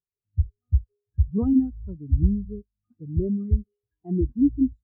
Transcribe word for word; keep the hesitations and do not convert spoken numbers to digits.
Join us for the music, the memory, and the deconstruction